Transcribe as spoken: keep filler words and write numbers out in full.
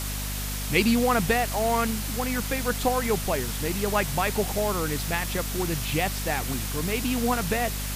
Maybe you want to bet on one of your favorite Tar Heel players. Maybe you like Michael Carter and his matchup for the Jets that week. Or maybe you want to bet